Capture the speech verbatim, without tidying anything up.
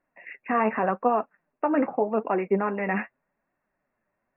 ใช่ค่ะแล้วก็ต้องเป็นโค้กแบบออริจินอลด้วยนะ